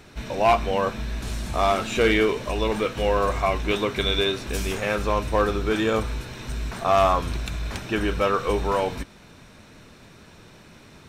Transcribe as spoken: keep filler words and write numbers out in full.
a lot more. Uh, show you a little bit more how good looking it is in the hands-on part of the video. Um, give you a better overall view.